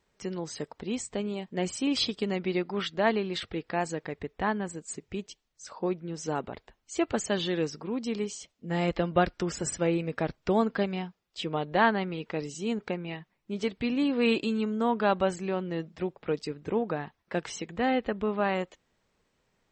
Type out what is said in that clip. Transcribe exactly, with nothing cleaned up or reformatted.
тянулся к пристани, носильщики на берегу ждали лишь приказа капитана зацепить сходню за борт. Все пассажиры сгрудились на этом борту со своими картонками, чемоданами и корзинками, нетерпеливые и немного обозленные друг против друга, как всегда это бывает